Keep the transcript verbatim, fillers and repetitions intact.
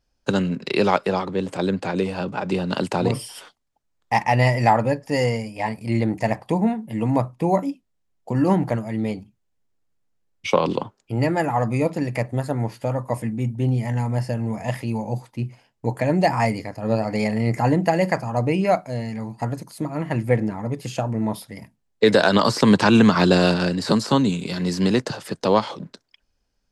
مثلا ايه الع- إيه العربية اللي اتعلمت عليها بعديها نقلت عليها؟ بص، أ- انا العربيات، آه، يعني اللي امتلكتهم اللي هم بتوعي كلهم كانوا الماني. ما شاء الله. انما العربيات اللي كانت مثلا مشتركه في البيت بيني انا مثلا واخي واختي والكلام ده عادي، كانت عربيات عاديه. يعني اللي اتعلمت عليها كانت عربيه، آه، لو حضرتك تسمع عنها، الفيرنا، عربيه الشعب المصري يعني. ايه ده، انا اصلا متعلم على نيسان صاني، يعني زميلتها في التوحد.